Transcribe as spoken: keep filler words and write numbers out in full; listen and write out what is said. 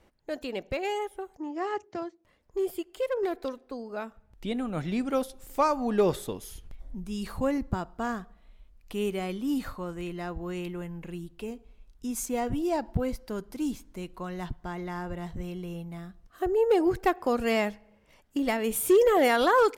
No tiene perros, ni gatos, ni siquiera una tortuga. Tiene unos libros fabulosos, dijo el papá, que era el hijo del abuelo Enrique, y se había puesto triste con las palabras de Elena. A mí me gusta correr, y la vecina de al lado